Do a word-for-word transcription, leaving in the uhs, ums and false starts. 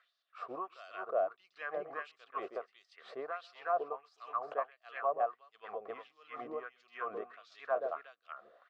সুরকার দুটি গ্র্যামি পুরস্কার পেয়েছেন, সেরা সেরা সাউন্ড ট্র্যাক অ্যালবাম এবং ভিজুয়াল মিডিয়ার জন্য লেখা সেরা গান।